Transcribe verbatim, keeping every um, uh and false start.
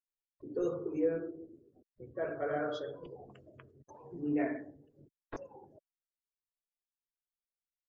y todos pudieron estar parados aquí y mirar.